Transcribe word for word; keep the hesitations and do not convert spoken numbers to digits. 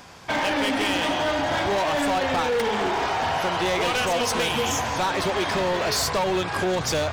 What a fight back from Diego Trotsky. That is what we call a stolen quarter.